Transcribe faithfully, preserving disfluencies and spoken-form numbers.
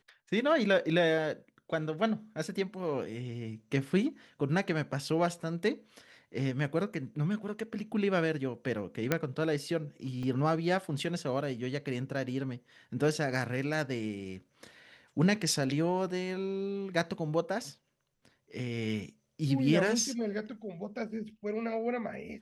Sí, ¿no? Y, la, y la- cuando, bueno, hace tiempo eh, que fui, con una que me pasó bastante, eh, me acuerdo que, no me acuerdo qué película iba a ver yo, pero que iba con toda la edición y no había funciones ahora y yo ya quería entrar e irme. Entonces agarré la de una que salió del Gato con Botas eh, y Uy, la vieras, última, El gato con botas, es- fue una obra maestra.